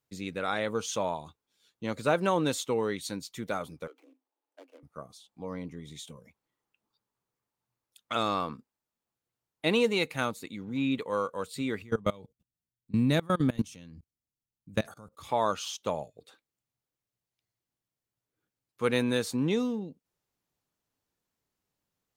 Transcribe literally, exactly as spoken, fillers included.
that I ever saw, you know, because I've known this story since two thousand thirteen. I came across Lori Andrees's story. Um, any of the accounts that you read or, or see or hear about never mention that her car stalled. But in this new